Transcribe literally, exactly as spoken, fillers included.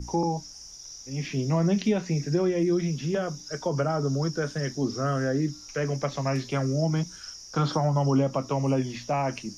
enfim, não é nem que assim, entendeu? E aí hoje em dia é cobrado muito essa inclusão, e aí pega um personagem que é um homem, transforma numa mulher para ter uma mulher de destaque,